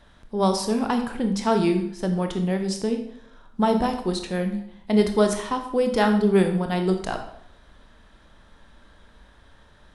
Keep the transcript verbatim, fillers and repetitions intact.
"Well, sir, I couldn't tell you," said Morton nervously. "My back was turned, and it was halfway down the room when I looked up."